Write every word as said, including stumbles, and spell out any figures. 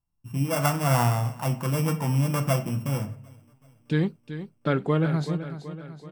Sí, ya van a- al colegio con él, o sea, quien sea. Sí, tal cual es así.